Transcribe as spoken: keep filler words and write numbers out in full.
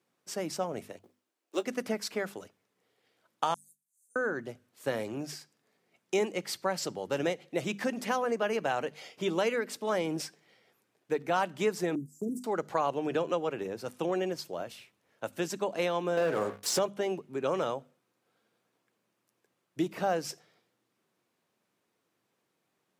Say he saw anything. Look at the text carefully. I heard things inexpressible. That man, now, he couldn't tell anybody about it. He later explains that God gives him some sort of problem. We don't know what it is, a thorn in his flesh, a physical ailment or something. We don't know. Because